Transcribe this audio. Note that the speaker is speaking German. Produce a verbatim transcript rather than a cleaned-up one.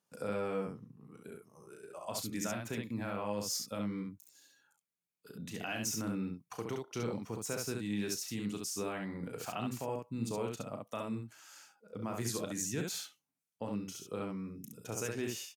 äh, aus dem Design Thinking heraus ähm, die einzelnen Produkte und Prozesse, die das Team sozusagen verantworten sollte, ab dann mal visualisiert und ähm, tatsächlich